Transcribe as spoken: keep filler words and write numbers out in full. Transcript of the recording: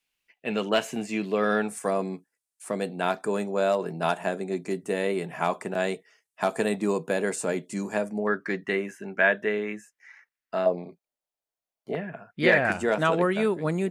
and the lessons you learn from from it not going well and not having a good day, and how can I how can I do it better so I do have more good days than bad days. Um, yeah, yeah, because Yeah. you're Now, were athletic you when background. you